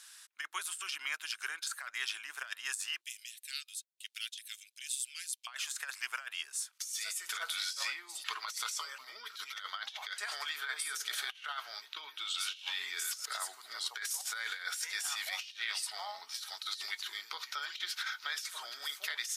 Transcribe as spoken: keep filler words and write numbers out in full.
Depois do surgimento de grandes cadeias de livrarias e hipermercados que praticavam preços mais baixos que as livrarias. Se traduziu por uma situação muito dramática, com livrarias que fechavam todos os dias, alguns best-sellers que se vendiam com descontos muito importantes, mas com um encarecimento